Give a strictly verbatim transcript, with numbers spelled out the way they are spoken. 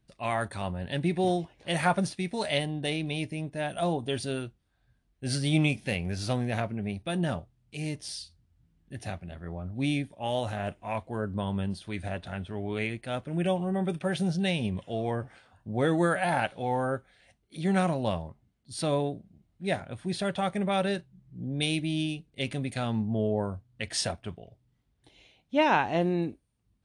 are common, and people, it happens to people, and they may think that, oh, there's a, this is a unique thing. This is something that happened to me. But no, it's, it's happened to everyone. We've all had awkward moments. We've had times where we wake up and we don't remember the person's name or where we're at, or you're not alone. So yeah, if we start talking about it, maybe it can become more acceptable. Yeah. And